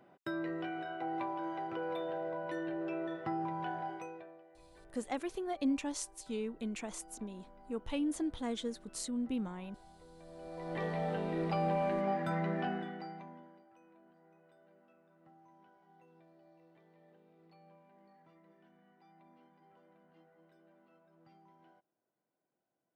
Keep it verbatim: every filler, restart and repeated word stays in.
Because everything that interests you interests me. Your pains and pleasures would soon be mine.